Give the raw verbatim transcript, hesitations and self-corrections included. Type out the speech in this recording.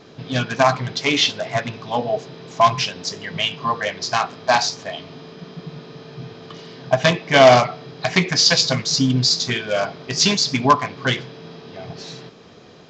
you know, the documentation that having global functions in your main program is not the best thing. I think uh, I think the system seems to uh, it seems to be working pretty, you know,